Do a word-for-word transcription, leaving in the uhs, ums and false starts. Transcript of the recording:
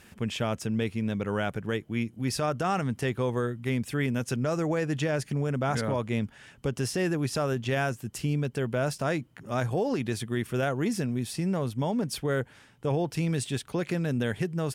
open shots and making them at a rapid rate. We we saw Donovan take over game three, and that's another way the Jazz can win a basketball yeah. game. But to say that we saw the Jazz, the team at their best, I, I wholly disagree for that reason. We've seen those moments where the whole team is just clicking and they're hitting those